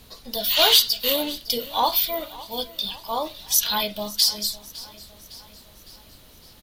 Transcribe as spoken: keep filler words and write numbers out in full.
the first brewery to offer what they call skyboxes.